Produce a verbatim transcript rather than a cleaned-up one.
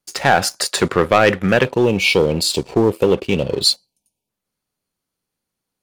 tasked to provide medical insurance to poor Filipinos.